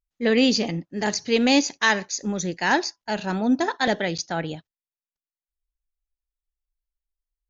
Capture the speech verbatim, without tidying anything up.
L'origen dels primers arcs musicals es remunta a la prehistòria.